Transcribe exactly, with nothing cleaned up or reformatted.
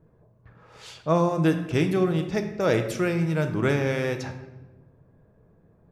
어 근데 개인적으로는 이 Take the A Train이란 노래 자